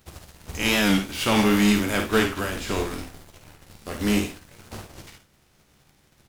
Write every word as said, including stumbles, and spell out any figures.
And some of you even have great-grandchildren, like me.